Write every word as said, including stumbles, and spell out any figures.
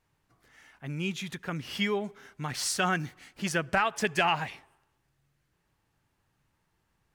I need you to come heal my son. He's about to die.